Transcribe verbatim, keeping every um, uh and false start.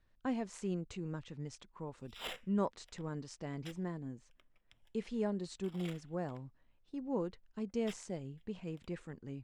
I have seen too much of Mister Crawford not to understand his manners. If he understood me as well, he would, I dare say, behave differently.